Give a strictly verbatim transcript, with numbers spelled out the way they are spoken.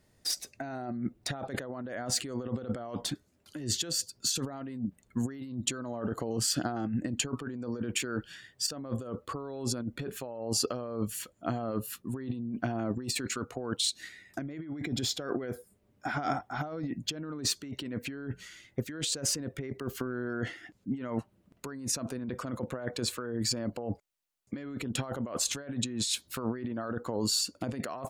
Um, topic I wanted to ask you a little bit about is just surrounding reading journal articles, um, interpreting the literature, some of the pearls and pitfalls of of reading uh, research reports. And maybe we could just start with how, how, generally speaking, if you're if you're assessing a paper for, you know, bringing something into clinical practice, for example, maybe we can talk about strategies for reading articles. I think often